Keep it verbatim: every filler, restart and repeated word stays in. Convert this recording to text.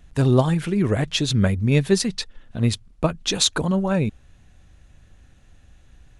The lively wretch has made me a visit, and is but just gone away.